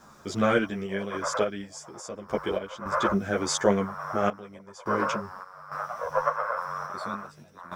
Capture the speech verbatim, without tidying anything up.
It was noted in the earlier studies that the southern populations didn't have as strong a marbling in this region.